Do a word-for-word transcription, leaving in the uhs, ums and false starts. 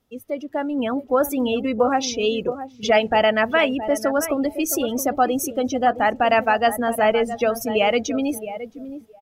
Motorista de caminhão, cozinheiro e borracheiro. Já em Paranavaí, pessoas com deficiência podem se candidatar para vagas nas áreas de auxiliar administrativo.